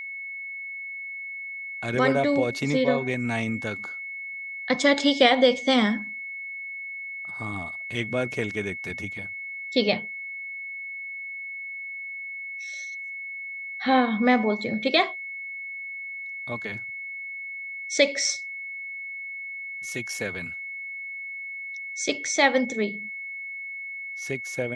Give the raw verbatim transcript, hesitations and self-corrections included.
अरे one but आप to पहुंच ही नहीं जीरो पाओगे नाइन तक। अच्छा ठीक है, देखते हैं। हाँ, एक बार खेल के देखते हैं, ठीक है। ठीक है। हाँ मैं बोलती हूँ, ठीक है। Okay. Six. Six seven. Six seven three. Six seven.